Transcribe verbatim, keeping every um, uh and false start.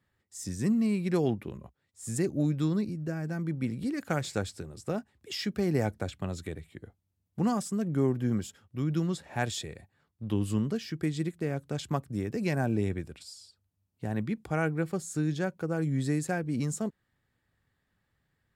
Sizinle ilgili olduğunu, size uyduğunu iddia eden bir bilgiyle karşılaştığınızda bir şüpheyle yaklaşmanız gerekiyor. Bunu aslında gördüğümüz, duyduğumuz her şeye, dozunda şüphecilikle yaklaşmak diye de genelleyebiliriz. Yani bir paragrafa sığacak kadar yüzeysel bir insan